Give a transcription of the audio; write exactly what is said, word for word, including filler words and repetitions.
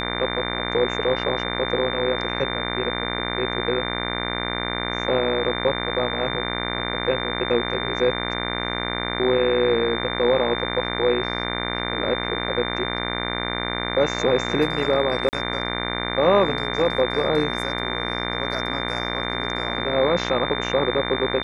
ربطنا بتوع الفراشة عشان خاطر وانا وياه ملحقنا كبيرة من البيت وكده، فربطنا بقى معاهم على المكان وكده والتجهيزات، وبندور على طباخ كويس عشان الأكل والحاجات دي بس. وهيستلمني بقى بعدها. اه بنظبط بقى. ايوه ده وجع دماغ، ده حوار كبير ده. ده وش هناخد الشهر ده كله كده.